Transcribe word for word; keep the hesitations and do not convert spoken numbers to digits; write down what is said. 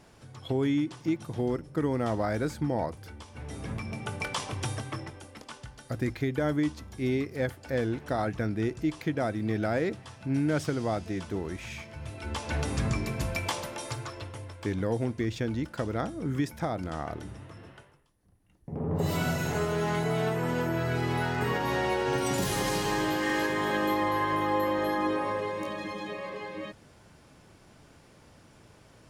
ਹੋਈ ਇੱਕ ਹੋਰ ਕਰੋਨਾ ਵਾਇਰਸ ਮੌਤ। ਅਤੇ ਖੇਡਾਂ ਵਿੱਚ ਏ ਐਫ ਐਲ ਕਾਰਲਟਨ ਦੇ ਇੱਕ ਖਿਡਾਰੀ ਨੇ ਲਾਏ ਨਸਲਵਾਦ ਦੇ ਦੋਸ਼। ਤੇ ਲਓ ਹੁਣ ਪੇਸ਼ਨ ਜੀ ਖਬਰਾਂ ਵਿਸਥਾਰ ਨਾਲ।